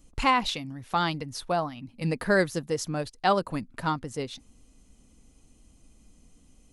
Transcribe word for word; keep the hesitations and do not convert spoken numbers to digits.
passion refined and swelling in the curves of this most eloquent composition.